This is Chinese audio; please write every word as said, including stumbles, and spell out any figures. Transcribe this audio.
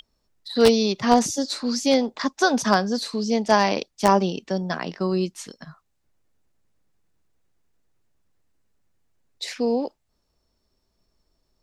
所以它是出现，它正常是出现在家里的哪一个位置呢？厨